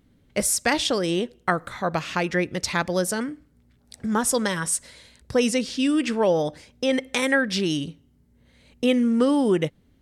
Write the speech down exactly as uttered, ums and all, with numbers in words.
especially our carbohydrate metabolism. Muscle mass plays a huge role in energy, in mood,